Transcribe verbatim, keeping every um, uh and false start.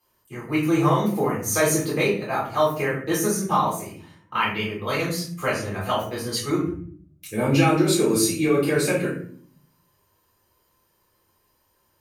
Your weekly home for incisive debate about healthcare, business, and policy. I'm David Williams, president of Health Business Group. And I'm John Driscoll, the C E O of CareCentric.